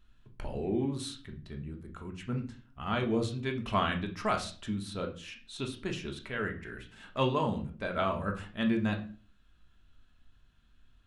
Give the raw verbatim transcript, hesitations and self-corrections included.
"Suppose," continued the coachman, "I wasn't inclined to trust two such suspicious characters, alone at that hour, and in that